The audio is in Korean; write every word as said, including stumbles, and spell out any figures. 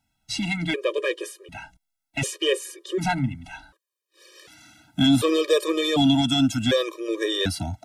시행된다고 밝혔습니다. 에스비에스 김상민입니다. 윤석열 대통령이 오늘 오전 주재한 국무회의에서